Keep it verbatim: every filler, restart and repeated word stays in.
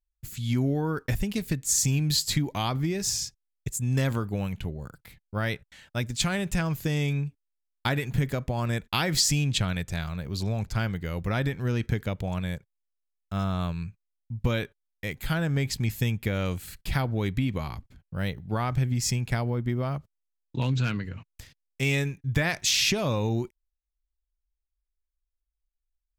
if you're, I think if it seems too obvious, it's never going to work, right? Like the Chinatown thing, I didn't pick up on it. I've seen Chinatown. It was a long time ago, but I didn't really pick up on it. Um, but it kind of makes me think of Cowboy Bebop, right? Rob, have you seen Cowboy Bebop? Long time ago. And that show